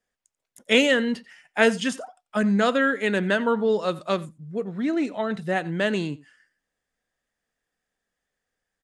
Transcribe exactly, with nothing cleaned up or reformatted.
And as just another in a memorable of, of what really aren't that many